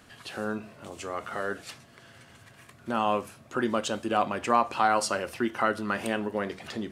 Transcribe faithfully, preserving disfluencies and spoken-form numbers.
turn, I'll draw a card. Now I've pretty much emptied out my draw pile, so I have three cards in my hand. We're going to continue